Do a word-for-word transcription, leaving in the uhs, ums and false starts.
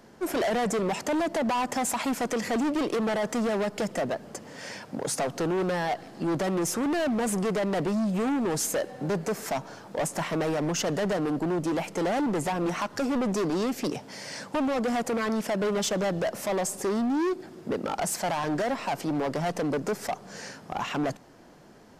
في الأراضي المحتلة تبعتها صحيفة الخليج الإماراتية وكتبت: مستوطنون يدنسون مسجد النبي يونس بالضفة وسط حماية مشددة من جنود الاحتلال بزعم حقهم الديني فيه، ومواجهات عنيفة بين شباب فلسطيني مما أسفر عن جرحى في مواجهات بالضفة، وحملة